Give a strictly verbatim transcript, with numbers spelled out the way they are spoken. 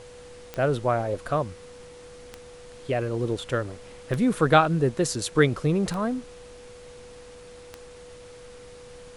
That is why I have come." He added a little sternly, "Have you forgotten that this is spring cleaning time?"